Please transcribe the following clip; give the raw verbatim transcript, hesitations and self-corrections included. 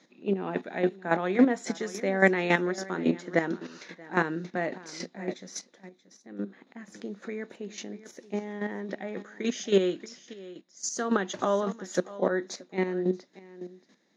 you know, I've, I've got all your messages there, and I am responding to them. Um, but I just, I just am asking for your patience, and I appreciate so much all of the support and and